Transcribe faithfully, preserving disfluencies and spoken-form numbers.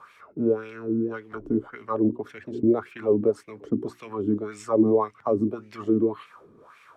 jakby tych warunków technicznych na chwilę obecną. Przepustowość jego jest za mała, a zbyt duży ruch